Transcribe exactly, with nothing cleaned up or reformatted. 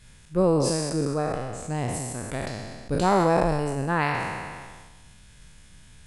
Bows are good weapons, slings are good, but our weapon is a knife.